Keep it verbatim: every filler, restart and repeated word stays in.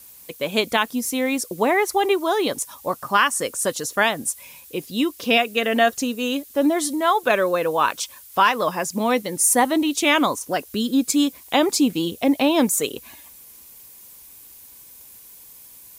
like the hit docuseries Where is Wendy Williams? Or classics such as Friends. If you can't get enough T V, then there's no better way to watch. Philo has more than seventy channels like B E T, M T V, and A M C.